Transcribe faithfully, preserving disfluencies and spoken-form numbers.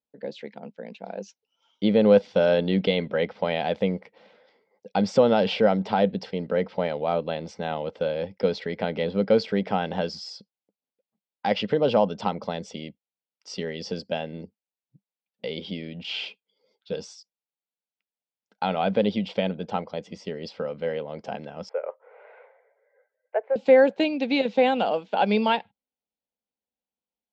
for Ghost Recon franchise. Even with the uh, new game Breakpoint, I think I'm still not sure. I'm tied between Breakpoint and Wildlands now with the Ghost Recon games, but Ghost Recon has actually pretty much all the Tom Clancy series has been a huge, just, I don't know, I've been a huge fan of the Tom Clancy series for a very long time now, so. That's a fair thing to be a fan of. I mean, my